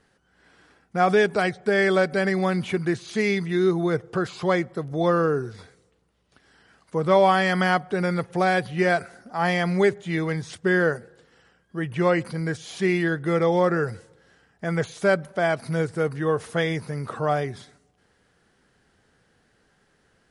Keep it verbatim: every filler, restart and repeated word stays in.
Now this I say, let anyone should deceive you with persuasive words. For though I am absent in the flesh, yet I am with you in spirit, rejoicing to see your good order and the steadfastness of your faith in Christ.